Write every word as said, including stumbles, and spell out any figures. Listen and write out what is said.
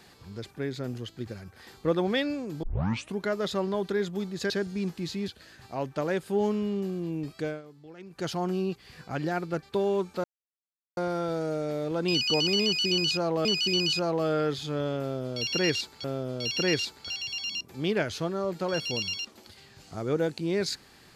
Després ens ho explicaran. Però de moment, vos trucades al nou tres vuit set set dos sis, el telèfon que volem que soni al llarg de tota la nit, com a mínim fins a, la, fins a les uh, tres. Uh, tres. Mira, sona el telèfon. A veure qui és.